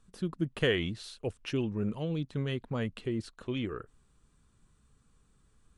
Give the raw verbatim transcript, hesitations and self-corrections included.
took the case of children only to make my case clearer.